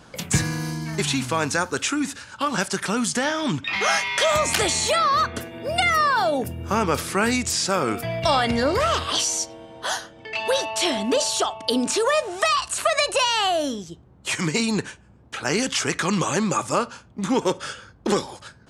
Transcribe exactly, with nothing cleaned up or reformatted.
If she finds out the truth, I'll have to close down. Close the shop? No! I'm afraid so. Unless we turn this shop into a vet for the day. You mean play a trick on my mother? Well,